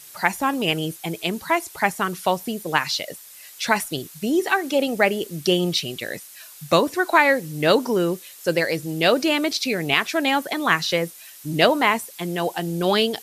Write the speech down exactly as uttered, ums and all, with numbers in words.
press-on manis, and Impress press-on falsies lashes. Trust me, these are getting ready game changers. Both require no glue, so there is no damage to your natural nails and lashes, no mess, and no annoying